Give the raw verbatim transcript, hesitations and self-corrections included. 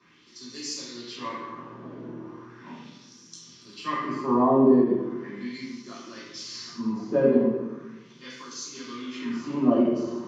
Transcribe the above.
So this side of the truck, the truck is surrounded, and we've got like seven F R C Evolution scene lights.